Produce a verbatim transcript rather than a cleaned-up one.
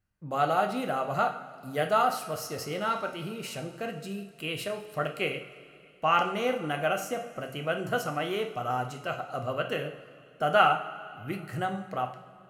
बालाजीरावः यदा स्वस्य सेनापतिः शङ्कर्जी केशव् फड्के पार्र्नेर् नगरस्य प्रतिबन्धसमये पराजितः अभवत् तदा विघ्नं प्राप्त्।